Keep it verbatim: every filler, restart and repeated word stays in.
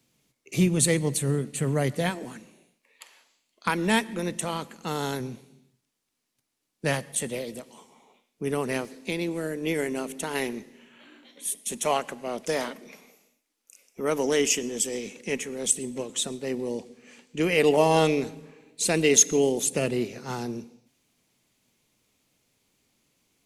he was able to, to write that one. I'm not going to talk on that today, though. We don't have anywhere near enough time to talk about that. The Revelation is an interesting book. Someday we'll do a long Sunday school study on